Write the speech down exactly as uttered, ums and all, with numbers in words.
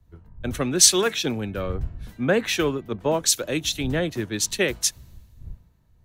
And from this selection window, make sure that the box for H D Native is ticked